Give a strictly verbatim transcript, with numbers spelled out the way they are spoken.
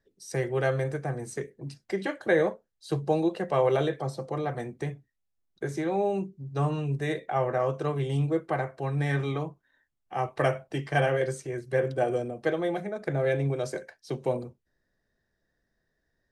Seguramente también se, que yo creo, supongo que a Paola le pasó por la mente decir un dónde habrá otro bilingüe para ponerlo a practicar a ver si es verdad o no. Pero me imagino que no había ninguno cerca, supongo.